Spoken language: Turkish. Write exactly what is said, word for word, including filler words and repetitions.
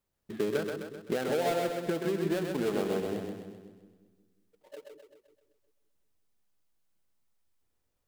şeyler. Yani o aradaki köprüyü güzel kuruyorlar bence.